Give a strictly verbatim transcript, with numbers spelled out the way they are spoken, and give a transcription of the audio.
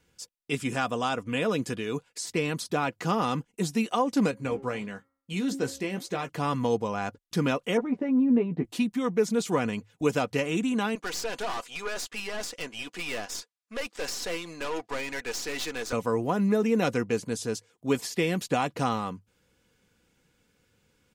If you have a lot of mailing to do, Stamps dot com is the ultimate no-brainer. Use the Stamps dot com mobile app to mail everything you need to keep your business running with up to eighty-nine percent off U S P S and U P S. Make the same no-brainer decision as over one million other businesses with Stamps dot com.